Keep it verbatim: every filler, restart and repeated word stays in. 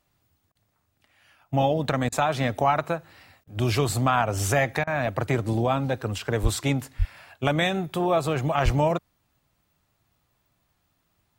Uma outra mensagem, a quarta, do Josemar Zeca, a partir de Luanda, que nos escreve o seguinte: lamento as, as mortes